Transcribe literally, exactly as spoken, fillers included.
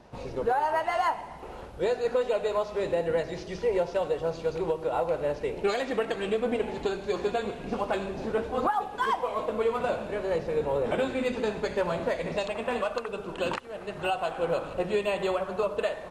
No, no, no, no. Because you're a bit more spirit than the rest. You, you say yourself that she was a good worker. I would have let her stay. No, Alex, berarti tak boleh. Dia berminat total total total sudah semua. Well done. Total boleh mata. Dia dah second all that. I don't think it's a spectrum. In fact, at the second time, I told her to clash you and then the last I told her. Have you any idea what happened to after that?